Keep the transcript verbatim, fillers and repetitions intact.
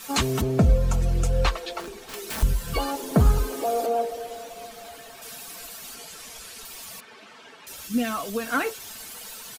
Now, when I